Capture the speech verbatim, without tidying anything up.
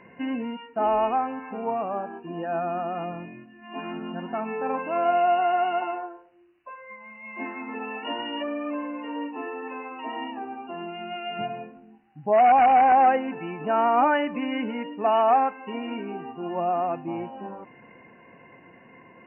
Bintang kuat ya terbang terbang, bay binyai bi plati dua bi